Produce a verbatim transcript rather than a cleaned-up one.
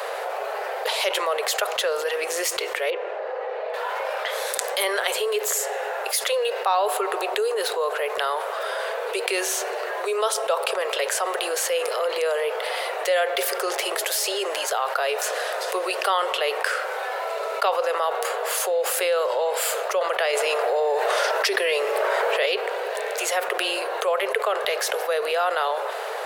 hegemonic structures that have existed, right? And I think it's extremely powerful to be doing this work right now, because we must document, like somebody was saying earlier, right? There are difficult things to see in these archives, but we can't like cover them up for fear of traumatizing or triggering, right? These have to be brought into context of where we are now,